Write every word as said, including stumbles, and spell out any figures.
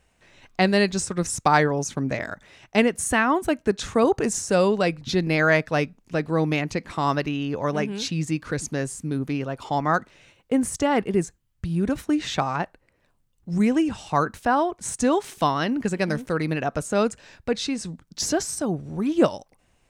And then it just sort of spirals from there. And it sounds like the trope is so like generic, like like romantic comedy or like mm-hmm. cheesy Christmas movie, like Hallmark. Instead, it is beautifully shot, really heartfelt, still fun, because again, mm-hmm. they're thirty minute episodes, but she's just so real.